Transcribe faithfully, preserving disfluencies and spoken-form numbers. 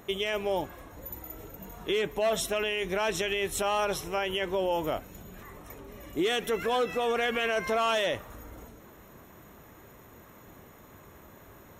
njemu i postali građani carstva njegovoga. I eto koliko vremena traje.